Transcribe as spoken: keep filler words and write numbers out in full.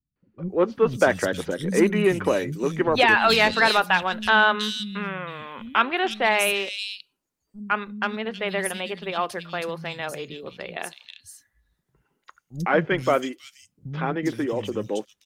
Let's let's backtrack a second. A D and Clay. Let's give our yeah. Oh yeah, I forgot about that one. Um, hmm, I'm gonna say, I'm I'm gonna say they're gonna make it to the altar. Clay will say no. A D will say yes. I think by the time they get to the altar, they're both